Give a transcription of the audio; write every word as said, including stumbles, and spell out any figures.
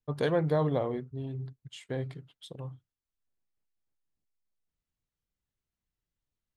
أو تقريبا جولة أو اتنين، مش فاكر بصراحة.